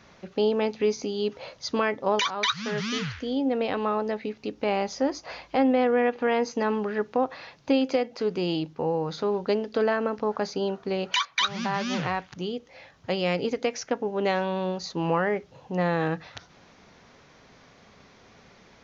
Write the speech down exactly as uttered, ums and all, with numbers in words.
Payment receipt, Smart All Out for fifty na may amount na fifty pesos and may reference number po dated today po. So, ganito lamang po kasimple ang bagong update. Ayan, itetext ka po ng Smart na